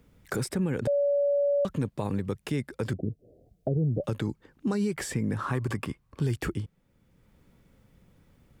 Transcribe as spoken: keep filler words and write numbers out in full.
ꯀꯁꯇꯃꯔ ꯑꯗꯨ ꯃꯍꯥꯛꯅ ꯄꯥꯝꯂꯤꯕ ꯀꯦꯛ ꯑꯗꯨꯒꯤ ꯑꯔꯨꯝꯕ ꯑꯗꯨ ꯃꯌꯦꯛ ꯁꯦꯡꯅ ꯍꯥꯏꯕꯗꯒꯤ ꯂꯩꯊꯣꯛꯏ꯫